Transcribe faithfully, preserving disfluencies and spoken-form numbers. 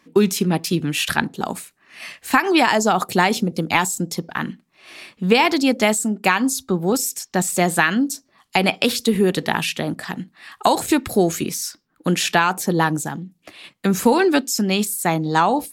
ultimativen Strandlauf. Fangen wir also auch gleich mit dem ersten Tipp an. Werde dir dessen ganz bewusst, dass der Sand eine echte Hürde darstellen kann, auch für Profis, und starte langsam. Empfohlen wird zunächst sein Lauf